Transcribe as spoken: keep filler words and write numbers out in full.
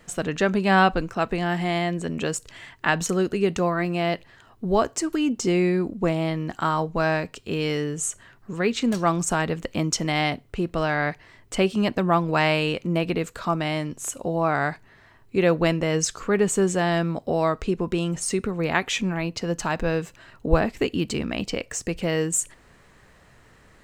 started jumping up and clapping our hands and just absolutely adoring it. What do we do when our work is reaching the wrong side of the internet? People are taking it the wrong way, negative comments, or, you know, when there's criticism or people being super reactionary to the type of work that you do, Matix, because